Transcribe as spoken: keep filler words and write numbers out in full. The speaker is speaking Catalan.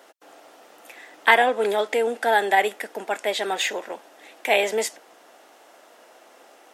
Ara el bunyol té un calendari que comparteix amb el xurro, que és més